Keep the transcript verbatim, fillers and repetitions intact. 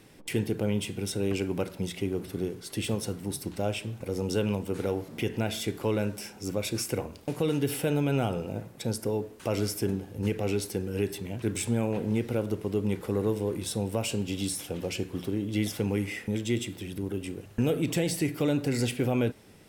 Świętej pamięci profesora Jerzego Bartmińskiego, który z tysiąca dwustu taśm razem ze mną wybrał piętnaście kolęd z waszych stron. Są kolendy fenomenalne, często o parzystym, nieparzystym rytmie, które brzmią nieprawdopodobnie kolorowo i są waszym dziedzictwem, waszej kultury i dziedzictwem moich dzieci, które się tu urodziły. No i część z tych kolęd też zaśpiewamy